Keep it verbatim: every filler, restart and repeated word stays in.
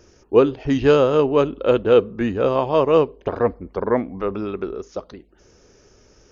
والحياء والأدب يا عرب ترم ترم بالسقيم.